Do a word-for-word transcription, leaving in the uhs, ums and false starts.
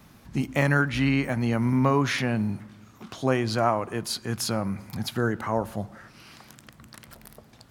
the energy and the emotion plays out. It's it's um it's very powerful.